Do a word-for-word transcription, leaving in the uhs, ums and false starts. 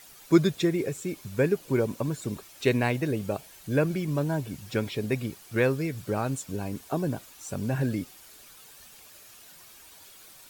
ꯄꯨꯗꯨꯆꯦꯔꯤ ꯑꯁꯤ ꯚꯦꯂꯨꯞꯄꯨꯔꯝ ꯑꯃꯁꯨꯡ ꯆꯦꯟꯅꯥꯏꯗ ꯂꯩꯕ ꯂꯝꯕꯤ ꯃꯉꯥꯒꯤ ꯖꯪꯁꯟꯗꯒꯤ ꯔꯦꯜꯋꯦ ꯕ꯭ꯔꯥꯟꯆ ꯂꯥꯏꯟ ꯑꯃꯅ ꯁꯝꯅꯍꯜꯂꯤ꯫